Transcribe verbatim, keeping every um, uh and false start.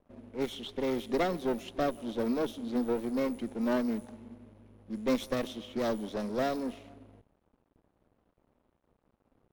esses três grandes obstáculos ao nosso desenvolvimento econômico e bem-estar social dos angolanos,